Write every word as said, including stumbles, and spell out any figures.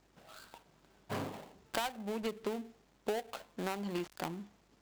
как будет тупок на английском